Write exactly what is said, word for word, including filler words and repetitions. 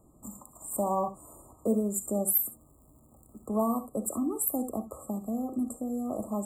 So it is this black, it's almost like a pleather material. It has